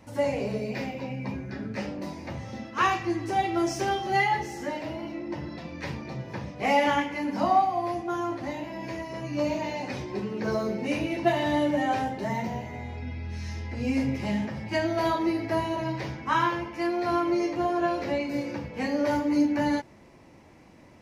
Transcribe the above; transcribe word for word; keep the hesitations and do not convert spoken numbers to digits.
I can take myself dancing, and I can hold my hand. Yeah, you love me better than you can. Can love me better. I can love me better, baby. Can love me better.